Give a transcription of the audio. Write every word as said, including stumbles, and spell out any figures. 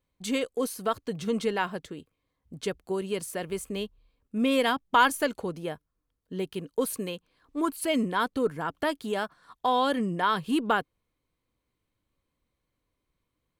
مجھے اس وقت جھنجھلاہٹ ہوئی جب کورئیر سروس نے میرا پارسل کھو دیا لیکن اس نے مجھ سے نہ تو رابطہ کیا اور نہ ہی بات